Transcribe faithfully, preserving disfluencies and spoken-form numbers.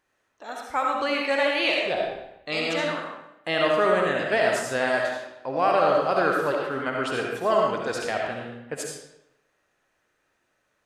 That's probably a good idea. Yeah. And, in general. And I'll throw in in advance that a lot of other flight crew members that had flown with this captain, it's